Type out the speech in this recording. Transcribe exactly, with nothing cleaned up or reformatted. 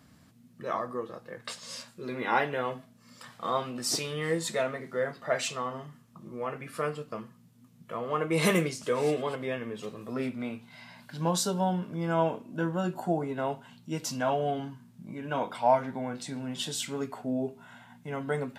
There are girls out there. Believe me, I know. Um, the seniors, you gotta make a great impression on them. You want to be friends with them. Don't want to be enemies. Don't want to be enemies with them. Believe me. Because most of them, you know, they're really cool, you know. You get to know them. You get to know what college you're going to, and it's just really cool. You know, bring them